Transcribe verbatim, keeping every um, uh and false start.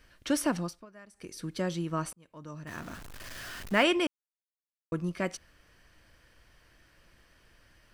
Čo sa v hospodárskej súťaži vlastne odohráva? Na jednej podnikať